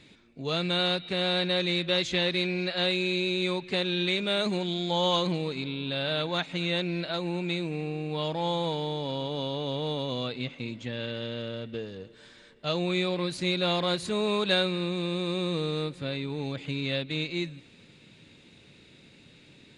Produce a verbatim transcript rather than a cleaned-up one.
وما كان لبشر أن يكلمه الله إلا وحيا أو من وراء حجاب أو يرسل رسولا فيوحي بإذنه